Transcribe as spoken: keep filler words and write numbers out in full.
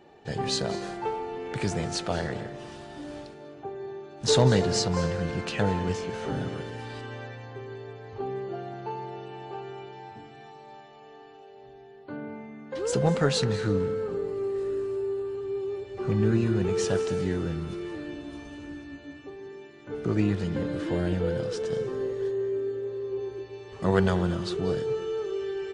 at yourself because they inspire you. A soulmate is someone who you carry with you forever. It's the one person who who knew you and accepted you and believed in you before anyone else did, or when no one else would.